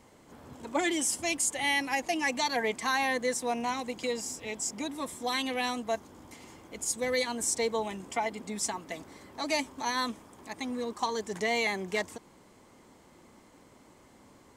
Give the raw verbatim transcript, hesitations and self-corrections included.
The bird is fixed, and I think I gotta retire this one now because it's good for flying around, but it's very unstable when try to do something. Okay, um, I think we'll call it a day and get